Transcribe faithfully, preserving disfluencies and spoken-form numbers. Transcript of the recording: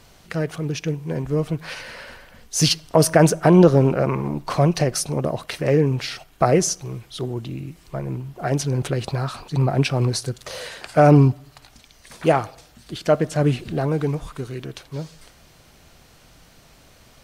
von bestimmten Entwürfen sich aus ganz anderen ähm, Kontexten oder auch Quellen speisten, so die man im Einzelnen vielleicht nach sich mal anschauen müsste. Ähm, ja, ich glaube, jetzt habe ich lange genug geredet, ne?